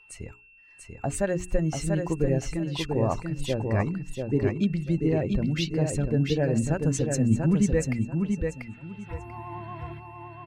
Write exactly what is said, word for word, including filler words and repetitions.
Azalezten izeneko bere azken diskoa gain, bere ibilbidea eta musika zer den berarentzat azaltzen Gulibek.